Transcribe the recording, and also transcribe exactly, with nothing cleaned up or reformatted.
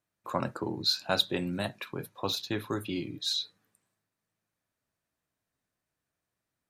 Chronicles has been met with positive reviews.